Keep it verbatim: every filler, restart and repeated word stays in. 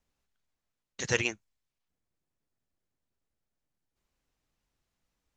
كاترين.